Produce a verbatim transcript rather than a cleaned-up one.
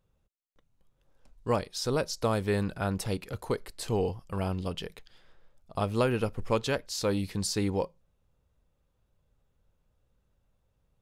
Right, so let's dive in and take a quick tour around Logic. I've loaded up a project so you can see what